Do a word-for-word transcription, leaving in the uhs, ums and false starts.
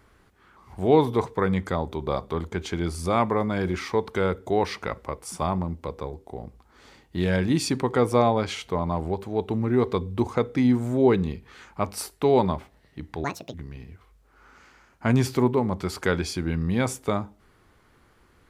Воздух проникал туда только через забранное решеткой окошко под самым потолком. И Алисе показалось, что она вот-вот умрет от духоты и вони, от стонов и плача пигмеев. Они с трудом отыскали себе место